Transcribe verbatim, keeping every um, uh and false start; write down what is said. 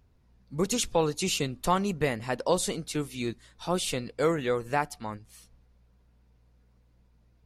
British politician Tony Benn had also interviewed Hussein earlier that month.